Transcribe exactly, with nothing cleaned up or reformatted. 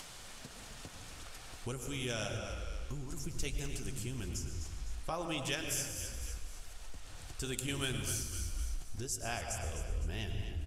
What if we, uh, ooh, what if we take them to the Cumans? Follow me, gents. To the Cumans. This axe, though, man.